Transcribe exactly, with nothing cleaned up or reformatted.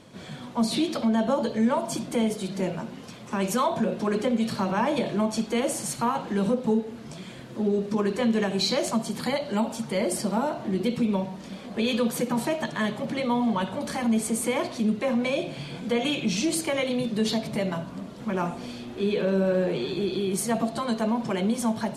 Ensuite, on aborde l'antithèse du thème. Par exemple, pour le thème du travail, l'antithèse sera le repos. Ou pour le thème de la richesse, l'antithèse sera le dépouillement. Vous voyez, donc c'est en fait un complément ou un contraire nécessaire qui nous permet d'aller jusqu'à la limite de chaque thème. Voilà. Et, euh, et, et c'est important notamment pour la mise en pratique.